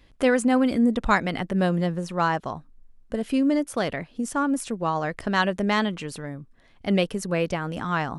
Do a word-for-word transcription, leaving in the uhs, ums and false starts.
There was no one in the department at the moment of his arrival, but a few minutes later he saw Mister Waller come out of the manager's room and make his way down the aisle.